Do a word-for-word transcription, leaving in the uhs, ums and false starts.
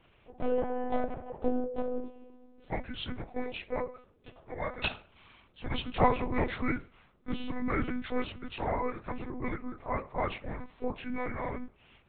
Funky Cynical Spot. So this guitar is a real treat. This is an amazing choice of guitar. It comes in a really great price point of fourteen ninety-nine.